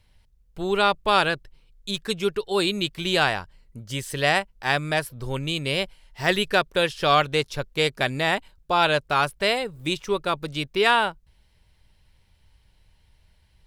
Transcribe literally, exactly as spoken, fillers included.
पूरा भारत इकजुट होई निकली आया जिसलै ऐम्म.ऐस्स. धोनी ने हेलीकाप्टर शॉट दे छक्के कन्नै भारत आस्तै विश्व कप जित्तेआ।